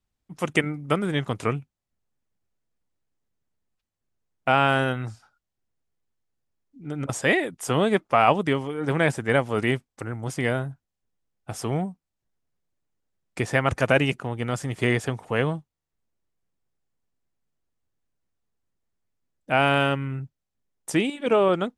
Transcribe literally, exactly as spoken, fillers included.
Porque ¿dónde tenía el control? Ah, no, no sé, supongo que para audio de una casetera podría poner música, asumo. Que sea marca Atari es como que no significa que sea un juego. Am, sí, pero no.